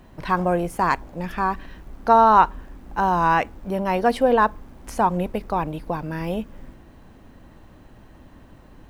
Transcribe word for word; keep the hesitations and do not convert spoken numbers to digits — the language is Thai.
ทางบริษัทนะคะก็ยังไงก็ช่วยรับซองนี้ไปก่อนดีกว่าไหม